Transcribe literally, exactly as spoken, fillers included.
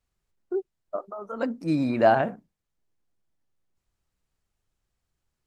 nó, nó rất là kỳ đấy.